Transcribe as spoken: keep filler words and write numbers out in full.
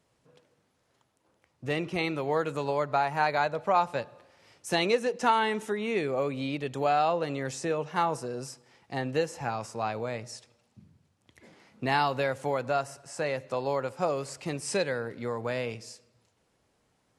Then came the word of the Lord by Haggai the prophet, saying, Is it time for you, O ye, to dwell in your sealed houses, and this house lie waste? Now therefore thus saith the Lord of hosts, Consider your ways.